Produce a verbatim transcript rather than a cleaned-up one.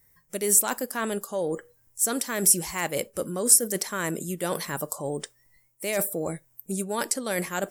But it's like a common cold. Sometimes you have it, but most of the time you don't have a cold. Therefore, you want to learn how to